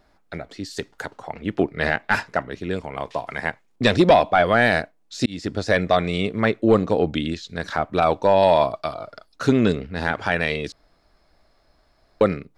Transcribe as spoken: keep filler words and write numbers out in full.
อันดับที่สิบครับของญี่ปุ่นนะฮะอ่ะกลับไปที่เรื่องของเราต่อนะฮะอย่างที่บอกไปว่า สี่สิบเปอร์เซ็นต์ ตอนนี้ไม่อ้วนก็ obese นะครับแล้วก็เอ่อครึ่งหนึ่งนะฮะภายในอ้วน